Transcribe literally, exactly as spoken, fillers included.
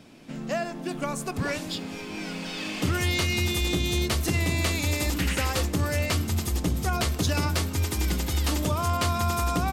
Help you cross the bridge. Greetings I bring from Jah.